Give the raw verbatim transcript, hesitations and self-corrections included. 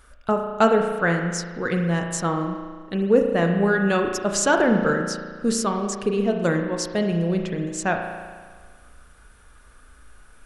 of other friends were in that song, and with them were notes of southern birds whose songs Kitty had learned while spending the winter in the south.